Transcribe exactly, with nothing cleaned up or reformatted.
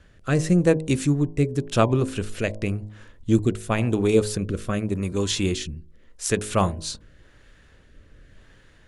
I think that if you would take the trouble of reflecting, you could find a way of simplifying the negotiation, said Franz.